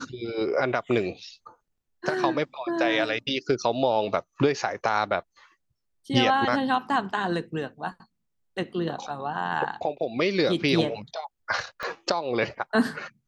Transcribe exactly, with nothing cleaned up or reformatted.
คืออันดับหนึ่งถ้าเขาไม่พอใจอะไรที่คือเขามองแบบด้วยสายตาแบบเชื่อว่าฉันชอบทำตาเหลือกๆวะเหลือกๆแบบว่าของผมไม่เหลือกพี่ของผมจ้องจ้องเลยครับ